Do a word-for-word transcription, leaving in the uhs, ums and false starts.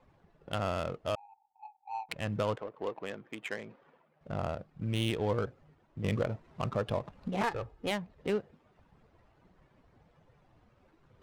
uh, uh, and Bellator Colloquium featuring uh, me or me and Greta on Card Talk. Yeah, so. yeah, do it.